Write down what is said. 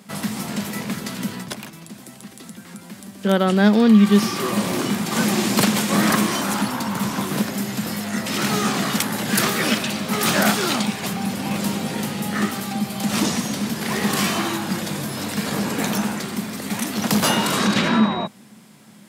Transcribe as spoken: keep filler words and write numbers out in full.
God, on that one, you just...